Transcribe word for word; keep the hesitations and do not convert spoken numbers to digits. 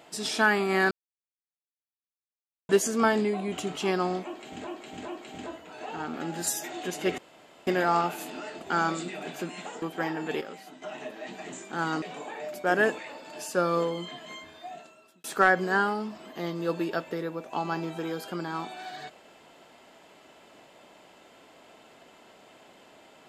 This is Cheyenne. This is my new YouTube channel. Um, I'm just just kicking it off. Um, it's a, with random videos. Um, that's about it. So subscribe now, and you'll be updated with all my new videos coming out.